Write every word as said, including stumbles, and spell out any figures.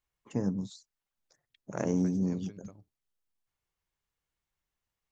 anos. Faz Aí tempo, então.